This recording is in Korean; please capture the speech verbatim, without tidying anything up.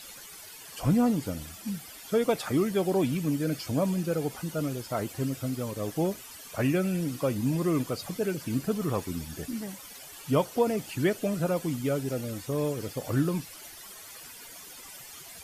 전혀 아니잖아요. 음. 저희가 자율적으로 이 문제는 중한 문제라고 판단을 해서 아이템을 선정을 하고 관련과 인물을 그러니까 섭외를 해서 인터뷰를 하고 있는데 네. 여권의 기획공사라고 이야기를 하면서 그래서 언론